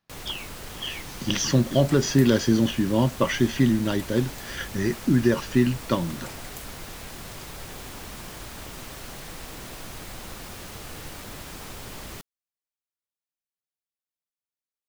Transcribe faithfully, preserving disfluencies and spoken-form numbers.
Ils sont remplacés la saison suivante par Sheffield United et Huddersfield Town.